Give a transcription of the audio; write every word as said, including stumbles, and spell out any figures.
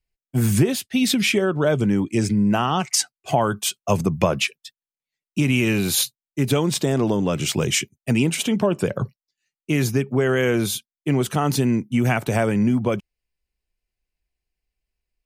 This piece of shared revenue is not part of the budget. It is its own standalone legislation. And the interesting part there is that whereas in Wisconsin, you have to have a new budget